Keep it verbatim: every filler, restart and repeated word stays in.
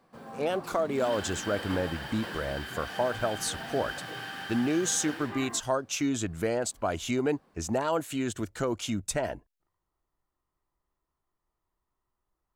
And cardiologists recommended Beat Brand for heart health support. The new SuperBeats Heart Chews Advanced by Human is now infused with Co Q ten.